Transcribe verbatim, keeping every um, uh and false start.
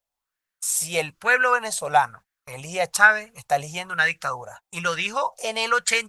Si el pueblo venezolano elige a Chávez, está eligiendo una dictadura. Y lo dijo en el ochenta